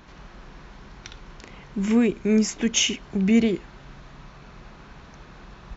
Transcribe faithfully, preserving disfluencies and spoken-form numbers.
вы не стучи убери